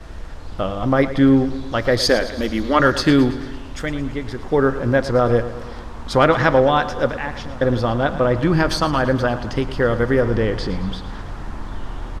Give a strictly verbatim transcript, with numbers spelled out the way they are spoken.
Uh, I might do, like I said, maybe one or two training gigs a quarter, and that's about it. So I don't have a lot of action items on that, but I do have some items I have to take care of every other day, it seems.